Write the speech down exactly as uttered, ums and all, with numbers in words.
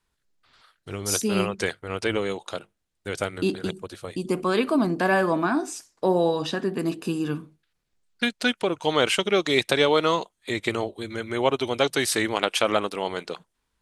Me lo, me lo, me lo Sí. anoté, me lo anoté y lo voy a buscar. Debe estar en, ¿Y, en y, Spotify. y te podré comentar algo más o ya te tenés que ir? Estoy, estoy por comer. Yo creo que estaría bueno eh, que no, me, me guardo tu contacto y seguimos la charla en otro momento.